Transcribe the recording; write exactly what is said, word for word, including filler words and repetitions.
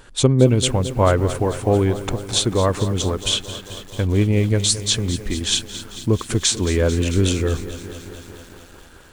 Some minutes went by before Folliot took the cigar from his lips, and leaning against the chimney-piece, looked fixedly at his visitor.